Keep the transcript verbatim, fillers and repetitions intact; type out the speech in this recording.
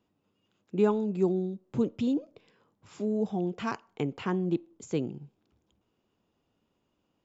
Leong Yoon Pin, Foo Hong Tatt and Tan Lip Seng.